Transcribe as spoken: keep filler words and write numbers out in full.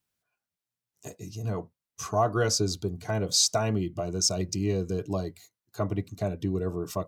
you know, progress has been kind of stymied by this idea that like a company can kind of do whatever it fucking